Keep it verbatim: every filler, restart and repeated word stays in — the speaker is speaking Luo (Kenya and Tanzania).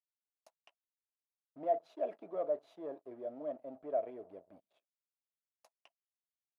Mia achiel kigoyo gachiel ewi ang'wen en piero ariyo gi abich.